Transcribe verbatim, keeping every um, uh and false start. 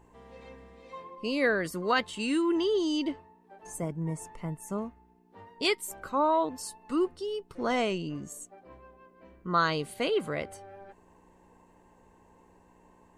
"Here's what you need," said Miss Pencil. "It's called Spooky Plays. My favorite